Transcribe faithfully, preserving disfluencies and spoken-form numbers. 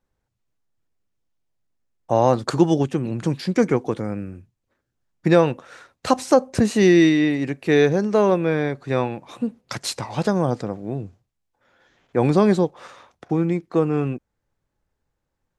아, 그거 보고 좀 엄청 충격이었거든. 그냥 탑사트시 이렇게 한 다음에 그냥 한, 같이 다 화장을 하더라고. 영상에서 보니까는